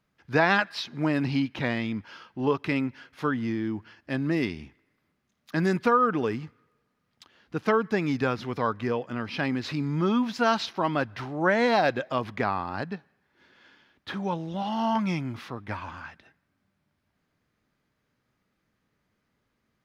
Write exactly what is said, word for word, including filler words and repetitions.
That's when He came looking for you and me. And then thirdly, the third thing He does with our guilt and our shame is He moves us from a dread of God to a longing for God.